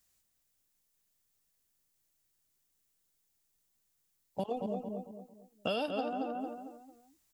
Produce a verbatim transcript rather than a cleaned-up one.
Olha. Aham.